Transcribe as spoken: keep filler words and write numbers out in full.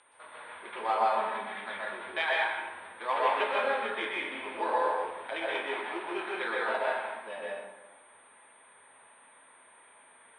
It's a lot of that. There are different entities in the world. I think they did good there.